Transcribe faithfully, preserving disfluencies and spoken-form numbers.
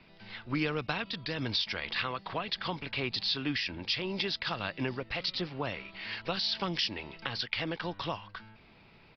We are about to demonstrate how a quite complicated solution changes color in a repetitive way, thus functioning as a chemical clock.